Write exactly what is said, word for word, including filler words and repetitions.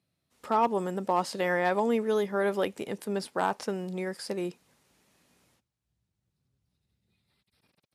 problem in the Boston area. I've only really heard of like the infamous rats in New York City.